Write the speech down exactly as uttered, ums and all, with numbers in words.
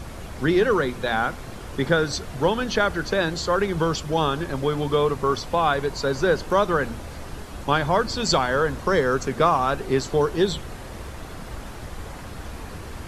reiterate that, because Romans chapter ten, starting in verse one, and we will go to verse five, it says this, "Brethren, my heart's desire and prayer to God is for Israel."